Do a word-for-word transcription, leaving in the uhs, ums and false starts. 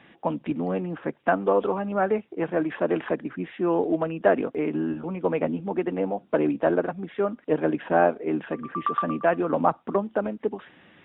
continúen infectando a otros animales es realizar el sacrificio humanitario. El único mecanismo que tenemos para evitar la transmisión es realizar el sacrificio sanitario lo más prontamente posible.